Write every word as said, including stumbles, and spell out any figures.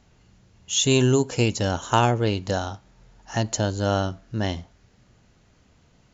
She looked hurried at the man.